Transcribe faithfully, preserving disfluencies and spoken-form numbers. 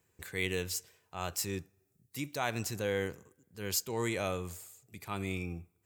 creatives uh, to deep dive into their their story of becoming